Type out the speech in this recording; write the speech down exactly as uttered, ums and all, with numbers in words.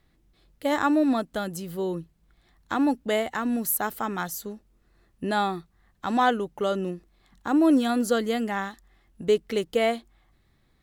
Ke amu moton divo amu kpe amu safa masu na amu aluklɔ nu amu nyi ɔnzɔli enga bekle ke